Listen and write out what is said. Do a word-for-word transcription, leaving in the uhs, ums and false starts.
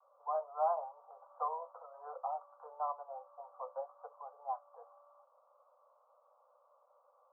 won Ryan his sole career Oscar nomination for Best Supporting Actor.